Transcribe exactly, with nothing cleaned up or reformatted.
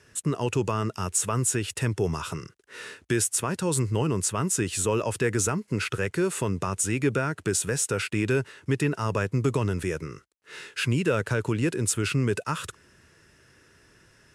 Autobahn A zwanzig Tempo machen. Bis zweitausendneunundzwanzig soll auf der gesamten Strecke von Bad Segeberg bis Westerstede mit den Arbeiten begonnen werden. Schnieder kalkuliert inzwischen mit acht